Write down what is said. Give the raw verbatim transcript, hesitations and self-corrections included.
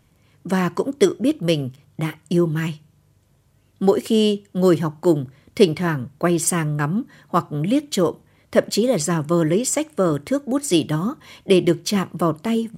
và cũng tự biết mình đã yêu Mai. Mỗi khi ngồi học cùng, thỉnh thoảng quay sang ngắm hoặc liếc trộm, thậm chí là giả vờ lấy sách vở thước bút gì đó để được chạm vào tay